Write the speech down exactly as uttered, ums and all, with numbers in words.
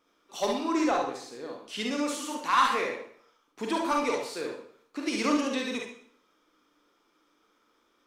건물이라고 했어요. 기능을 스스로 다 해요. 부족한 게 없어요. 근데 이런 존재들이